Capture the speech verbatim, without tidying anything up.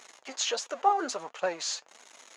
It's just the bones of a place.